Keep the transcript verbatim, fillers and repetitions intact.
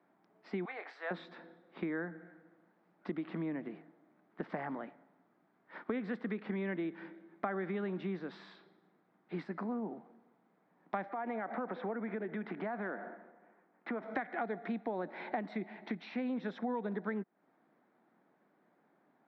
See, we exist here to be community, the family. We exist to be community by revealing Jesus. He's the glue. By finding our purpose, what are we going to do together to affect other people and, and to, to change this world and to bring